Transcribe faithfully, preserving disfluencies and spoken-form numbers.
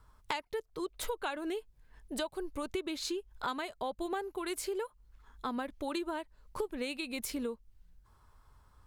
একটা তুচ্ছ কারণে যখন প্রতিবেশী আমায় অপমান করেছিল, আমার পরিবার খুব রেগে গেছিল।